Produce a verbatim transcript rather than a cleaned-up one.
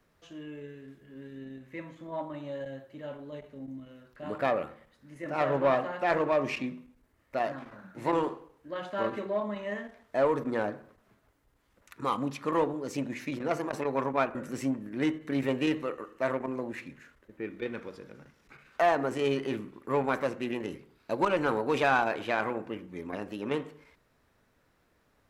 uh, vemos um homem a tirar o leite a uma cabra. Uma cabra. Dizemos, está, a roubar, está, está a roubar o chip. Está. Não, vão, lá está vão, aquele homem a... A ordenhar. Não, há muitos que roubam, assim que os filhos nascem, mas logo a roubar um pedacinho de leite para ir vender, para estar roubando logo os chibos. Para beber não pode ser também. Ah, mas eles roubam mais para ir vender. Agora não, agora já, já roubam para beber, mas antigamente